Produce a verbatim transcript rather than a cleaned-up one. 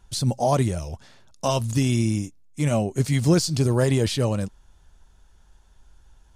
some audio of the, you know, if you've listened to the radio show and it